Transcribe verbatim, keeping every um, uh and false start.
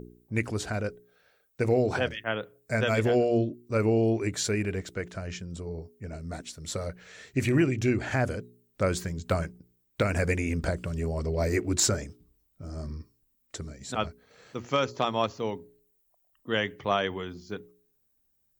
Nicholas had it. They've all had, it. had it, and they've, they've all it. they've all exceeded expectations or you know matched them. So if you really do have it, those things don't don't have any impact on you either way. It would seem um, to me. So no, the first time I saw Greg play was at